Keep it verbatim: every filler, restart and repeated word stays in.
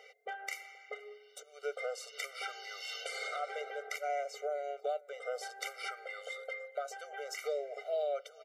To the Constitution music. I'm in the classroom bumping Constitution music. My students go hard to